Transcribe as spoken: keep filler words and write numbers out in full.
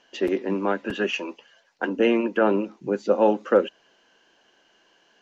in my position and being done with the whole process.